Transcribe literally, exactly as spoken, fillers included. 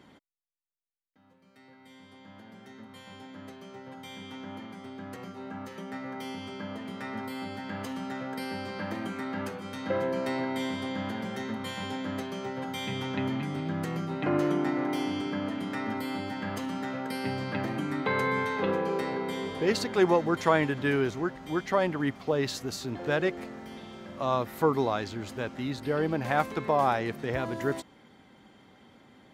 Basically what we're trying to do is we're, we're trying to replace the synthetic uh, fertilizers that these dairymen have to buy if they have a drip